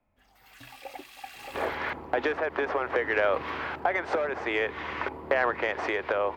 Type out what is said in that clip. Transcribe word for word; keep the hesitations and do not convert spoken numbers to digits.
I just had this one figured out. I can sort of see it. Camera can't see it though.